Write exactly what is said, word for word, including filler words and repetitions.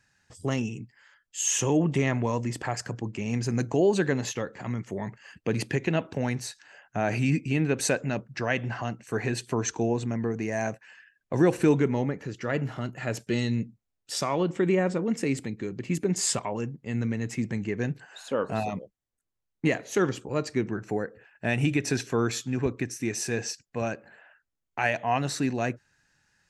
playing so damn well these past couple games, and the goals are going to start coming for him, but he's picking up points. Uh, he, he ended up setting up Dryden Hunt for his first goal as a member of the A V. A real feel-good moment because Dryden Hunt has been solid for the Avs. I wouldn't say he's been good, but he's been solid in the minutes he's been given. Serviceable. Um, yeah, serviceable. That's a good word for it. And he gets his first. Newhook gets the assist, but I honestly like